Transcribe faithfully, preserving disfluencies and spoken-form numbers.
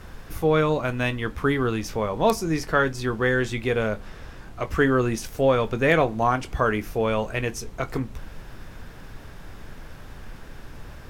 foil and then your pre-release foil. Most of these cards, your rares, you get a a pre-release foil, but they had a launch party foil, and it's a com-